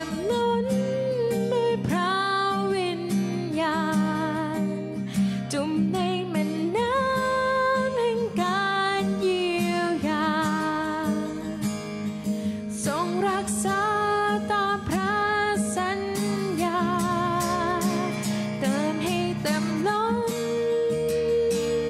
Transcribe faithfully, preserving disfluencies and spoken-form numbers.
ล้นด้วยพระวิญญาณจุ่มในแม่น้ำแห่งการเยียวยาทรงรักษาตามพระสัญญาเติมให้เต็มล้น